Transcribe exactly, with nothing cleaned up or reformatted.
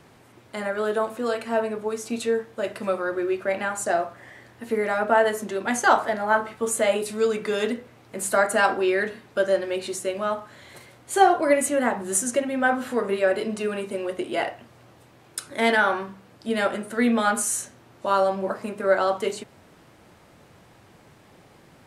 and I really don't feel like having a voice teacher like come over every week right now, so I figured I would buy this and do it myself. And a lot of people say it's really good and starts out weird, but then it makes you sing well. So we're gonna see what happens. This is gonna be my before video. I didn't do anything with it yet. And um, you know, in three months while I'm working through it, I'll update you.